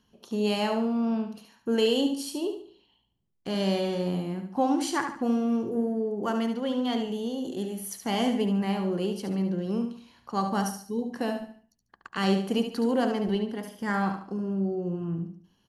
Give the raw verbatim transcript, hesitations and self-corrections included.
que é um leite é, com chá, com o amendoim ali, eles fervem, né, o leite, amendoim, colocam açúcar, aí tritura o amendoim para ficar um